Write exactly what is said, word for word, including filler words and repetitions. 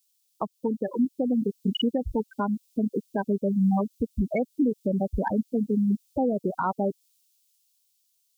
Aufgrund der Umstellung des Computerprogramms kommt es darüber hinaus bis zum elften Dezember für Einzelunternehmen Steuer bearbeiten.